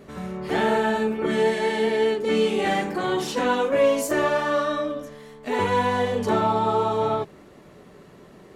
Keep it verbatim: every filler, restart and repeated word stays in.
And with the echo shall resound, and all